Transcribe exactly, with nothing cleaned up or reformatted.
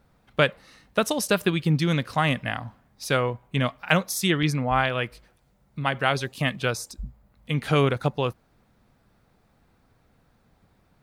But that's all stuff that we can do in the client now. So, you know, I don't see a reason why like my browser can't just encode a couple of